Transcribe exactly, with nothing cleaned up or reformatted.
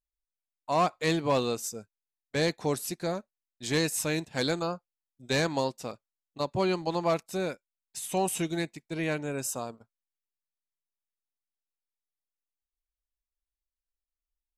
A. Elba Adası, B. Korsika, C. Saint Helena, D. Malta. Napolyon Bonaparte son sürgün ettikleri yer neresi abi?